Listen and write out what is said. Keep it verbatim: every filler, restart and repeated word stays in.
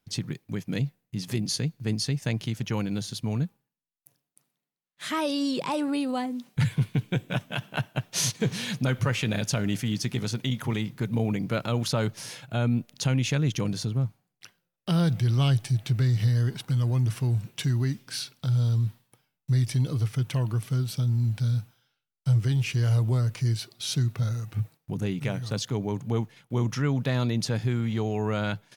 with me is Vincy. Vincy, thank you for joining us this morning. Hi, everyone. No pressure now, Tony, for you to give us an equally good morning. But also, um, Tony Shelley's joined us as well. Uh, delighted to be here. It's been a wonderful two weeks um, meeting other photographers, and uh, and Vincy, her work is superb. Well, there you go. So that's good. We'll we'll we'll drill down into who your uh,